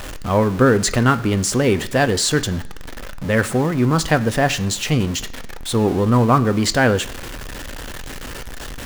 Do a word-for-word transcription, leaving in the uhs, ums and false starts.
Our birds cannot be enslaved, that is certain. Therefore, you must have the fashions changed, so it will no longer be stylish.